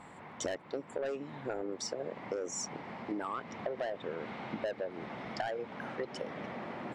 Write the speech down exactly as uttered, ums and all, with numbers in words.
Technically, Hamza is not a letter, but a diacritic.